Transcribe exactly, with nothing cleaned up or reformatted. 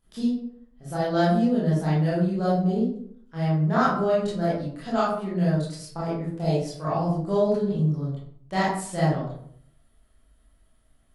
Key, as I love you and as I know you love me, I am not going to let you cut off your nose to spite your face for all the gold in England. That's settled.